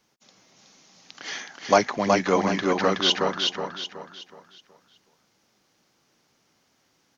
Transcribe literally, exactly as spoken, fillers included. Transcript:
Like when like you go when into you a drugstore.